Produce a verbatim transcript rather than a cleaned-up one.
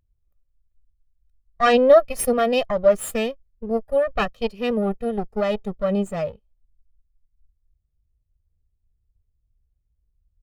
অন্য কিছুমানে অৱশ্যে বুকুৰ পাখিতহে মূৰটো লুকুৱাই টোপনি যায়।